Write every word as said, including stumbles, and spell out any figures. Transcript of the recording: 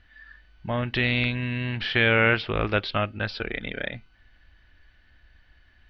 Mounting shares, well, that's not necessary anyway.